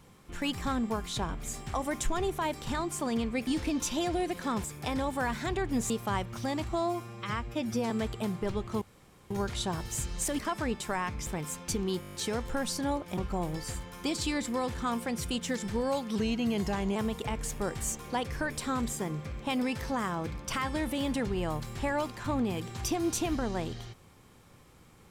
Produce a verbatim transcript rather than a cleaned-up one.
pre-con workshops, over twenty-five counseling and you can tailor the comps, and over one hundred sixty-five clinical, academic, and biblical workshops. So recovery tracks to meet your personal and goals. This year's World Conference features world-leading and dynamic experts like Kurt Thompson, Henry Cloud, Tyler Vanderweel, Harold Koenig, Tim Timberlake,